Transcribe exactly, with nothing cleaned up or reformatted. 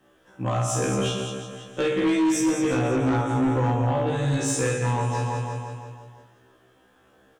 مؤثر باشه. تا که می‌رسیم که در مفهوم به عنوان حس اعتماد